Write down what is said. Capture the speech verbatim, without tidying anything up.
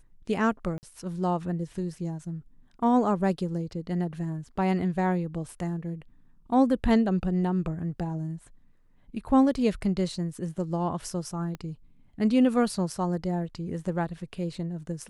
The outbursts of love and enthusiasm, all are regulated in advance by an invariable standard. All depend upon number and balance. Equality of conditions is the law of society, and universal solidarity is the ratification of this